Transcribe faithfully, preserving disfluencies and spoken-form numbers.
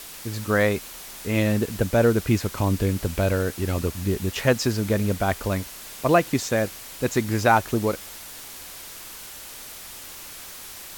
is great. And the better the piece of content, the better, you know, the, the, the chances of getting a backlink. But like you said, that's exactly what